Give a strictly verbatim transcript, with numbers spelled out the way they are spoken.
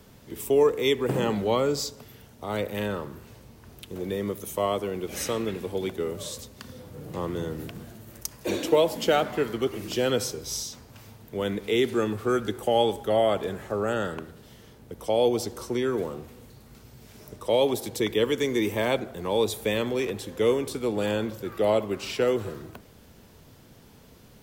Before Abraham was, I am. In the name of the Father, and of the Son, and of the Holy Ghost. Amen. In the twelfth chapter of the book of Genesis, when Abram heard the call of God in Haran, the call was a clear one. The call was to take everything that he had and all his family and to go into the land that God would show him.